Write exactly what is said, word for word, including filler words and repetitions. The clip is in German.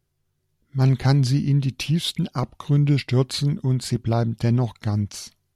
Man kann sie in die tiefsten Abgründe stürzen und sie bleiben dennoch ganz.